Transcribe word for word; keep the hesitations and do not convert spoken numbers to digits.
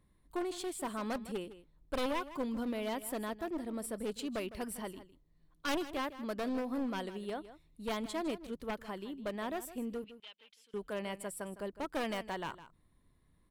एकोणीसशे सहा मध्ये प्रयाग कुंभमेळ्यात सनातन धर्मसभेची बैठक झाली आणि त्यात मदन मोहन मालवीय यांच्या नेतृत्वाखाली बनारस हिंदू विद्यापीठ सुरू करण्याचा संकल्प करण्यात आला.